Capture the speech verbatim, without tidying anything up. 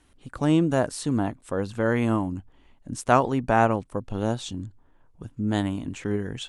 He claimed that sumac for his very own and stoutly battled for possession with many intruders.